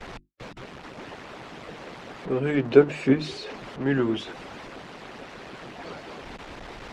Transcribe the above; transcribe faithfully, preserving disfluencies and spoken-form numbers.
Rue Dollfus, Mulhouse